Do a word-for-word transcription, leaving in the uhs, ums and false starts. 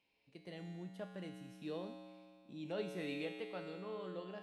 Hay que tener mucha precisión y no, y se divierte cuando uno logra